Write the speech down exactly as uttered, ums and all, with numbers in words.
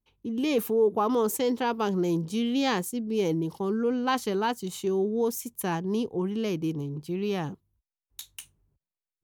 Ilé ìfowópamọ́ Central Bank Nigeria C B N nìkan ló láṣẹ láti ṣe owó síta ní orílẹ̀-èdè Nàìjíríà.